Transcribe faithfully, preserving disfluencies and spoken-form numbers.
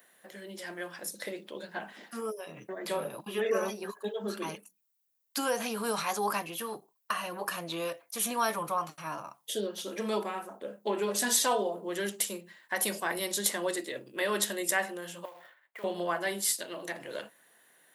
就是你还没有孩子，可以多跟他对对，我觉得他以后真的会不一样。对，他以后有孩子，我感觉就哎，我感觉就是另外一种状态了。是的，是的，就没有办法。对，我就像像我，我就是挺还挺怀念之前我姐姐没有成立家庭的时候，就我们玩在一起的那种感觉的。